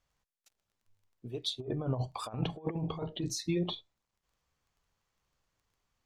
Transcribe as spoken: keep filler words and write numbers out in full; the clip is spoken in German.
Wird hier immer noch Brandrodung praktiziert?